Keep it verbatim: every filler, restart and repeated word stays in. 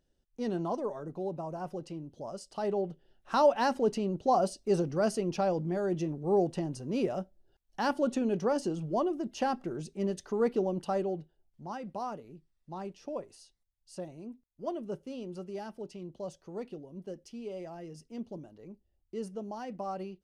In another article about Aflatoxin Plus, titled How Aflatoxin Plus is Addressing Child Marriage in Rural Tanzania, Aflatoon addresses one of the chapters in its curriculum titled My Body, My Choice, saying, one of the themes of the Aflatoxin Plus curriculum that T A I is implementing is the My Body,